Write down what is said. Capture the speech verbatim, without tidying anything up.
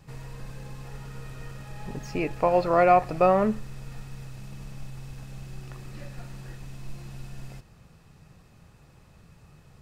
You can see it falls right off the bone.